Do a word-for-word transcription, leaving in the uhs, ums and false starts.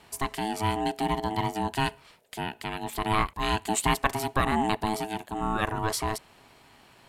Hasta que dice en mi Twitter donde les digo que, que, que me gustaría eh, que ustedes participaran. Me pueden seguir como arroba sebas